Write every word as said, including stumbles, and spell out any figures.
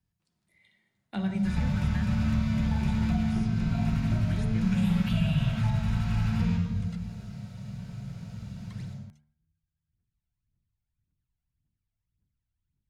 A l'habitació bastant.